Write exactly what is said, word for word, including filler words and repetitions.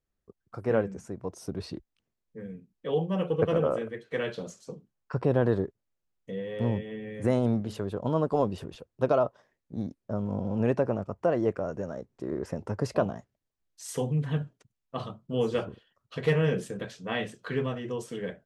かけられて水没するし。うん。え、女の子とかでも全然かけられちゃうんですか？かけられる。えー、全員びしょびしょ。女の子もびしょびしょ。だから、いあの濡れたくなかったら家から出ないっていう選択しかない。そんな、あ、もうじゃあ、かけられる選択肢ないです。車で移動するぐらい。